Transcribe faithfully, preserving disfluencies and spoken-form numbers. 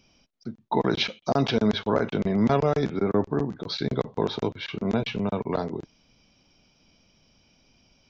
The college anthem is written in Malay, the Republic of Singapore's official national language.